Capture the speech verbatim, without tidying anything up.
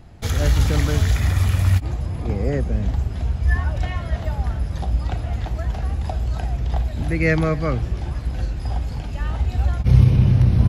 Action celebrate. Yeah, everything. Big ass motherfucker.